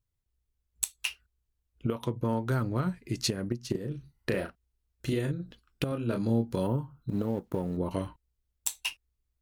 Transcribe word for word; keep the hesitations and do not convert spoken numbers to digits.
Lwoko bongo gangwa i ceng abicel tek pien tol lamo bongo nongo opong woko.